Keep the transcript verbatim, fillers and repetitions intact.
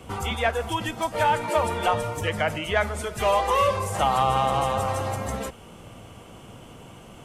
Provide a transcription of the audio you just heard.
Il y a de tout, du Coca-Cola, des Cadillacs, ce comme ça.